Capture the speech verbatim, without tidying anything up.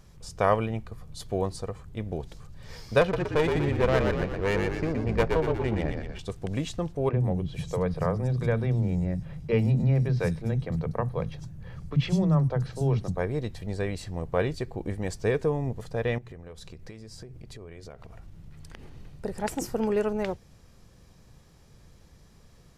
ставленников, спонсоров и ботов. Даже представители либеральных военных сил не готовы принять, что в публичном поле могут существовать разные взгляды и мнения, и они не обязательно кем-то проплачены. Почему нам так сложно поверить в независимую политику, и вместо этого мы повторяем кремлевские тезисы и теории заговора? Прекрасно сформулированный вопрос.